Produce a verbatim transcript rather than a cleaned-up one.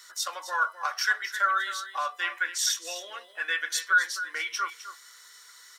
Some of our uh, tributaries, uh, they've been swollen and they've experienced major